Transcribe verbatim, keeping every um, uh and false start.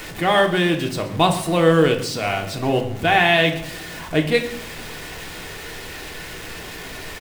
garbage, it's a muffler, it's, uh, it's an old bag. I get